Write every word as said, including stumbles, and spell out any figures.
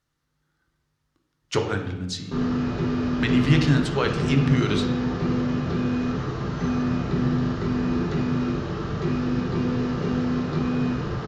Jordan, vil man sige. Men i virkeligheden tror jeg, at de indbyrdes